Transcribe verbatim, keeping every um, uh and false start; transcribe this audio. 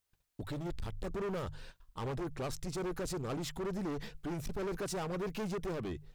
ওকে নিয়ে ঠাট্টা করো না। আমাদের ক্লাস টিচারের কাছে নালিশ করে দিলে প্রিন্সিপালের কাছে আমাদেরকেই যেতে হবে।